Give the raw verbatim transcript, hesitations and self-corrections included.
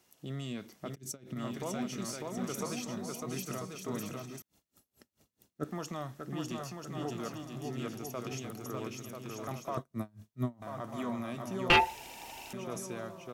имеет отрицательную форму, достаточно быстро. Как можно видеть, воблер имеет достаточно компактное, но объемное тело. Сейчас я